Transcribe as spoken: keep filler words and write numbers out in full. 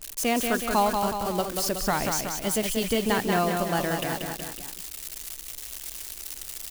Sanford called up a look of surprise, as if he did not know the letter again.